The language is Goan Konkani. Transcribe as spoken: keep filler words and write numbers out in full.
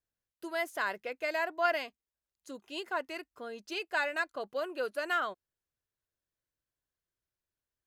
तुवें सारकें केल्यार बरें, चुकींखातीर खंयचींय कारणां खपोवन घेवचों ना हांव.